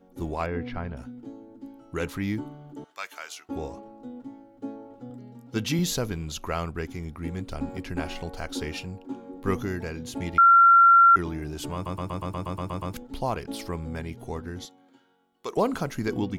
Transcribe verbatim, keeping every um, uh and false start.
The Wire China. Read for you by Kaiser Kuo. The G seven's groundbreaking agreement on international taxation, brokered at its meeting earlier this month, plaudits from many quarters. But one country that will be